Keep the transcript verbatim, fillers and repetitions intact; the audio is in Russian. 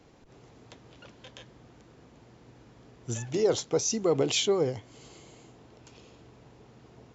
сбер спасибо большое